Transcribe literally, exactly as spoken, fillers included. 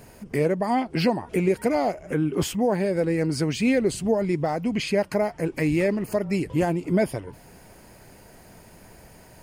أربعة جمعة. اللي يقرأ الأسبوع هذا الأيام الزوجية الأسبوع اللي بعده باش يقرأ الأيام الفردية. يعني مثلا